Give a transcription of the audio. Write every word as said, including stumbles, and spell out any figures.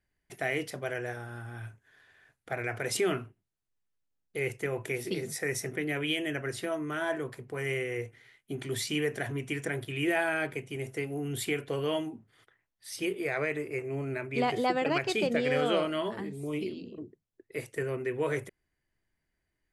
está hecha para la, para la presión, este, o que eh, Sí, se desempeña bien en la presión, mal, o que puede inclusive transmitir tranquilidad, que tiene este, un cierto don. Sí, a ver, en un la, ambiente la súper verdad que he machista, creo yo, tenido ¿no? Muy, así. este, donde vos